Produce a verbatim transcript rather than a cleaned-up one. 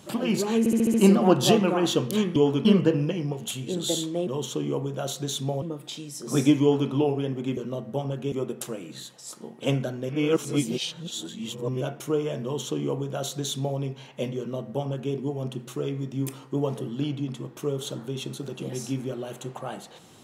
Place in our generation, mm. in the name of Jesus. In the name also, you are with us this morning. Of Jesus. We give you all the glory and we give you not born again, you the praise. Yes, in the name of Jesus. We are prayer and also you are with us this morning and you're not born again. We want to pray with you. We want to lead you into a prayer of salvation so that you yes. may give your life to Christ.